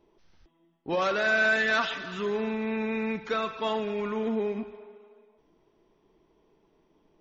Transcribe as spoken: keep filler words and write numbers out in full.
ولا يحزنك قولهم